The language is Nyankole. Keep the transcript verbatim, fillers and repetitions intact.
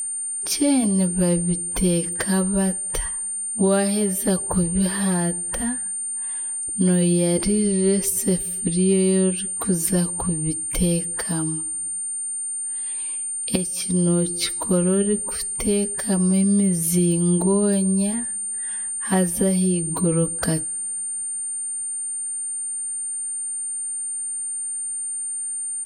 Kyene babiteeka bata? Waaheza kubihata, nooyaririra esefuriya ei orikuza kubiteekamu. Eki nookikora orikuteekamu emizingoonya haza ahaiguru oka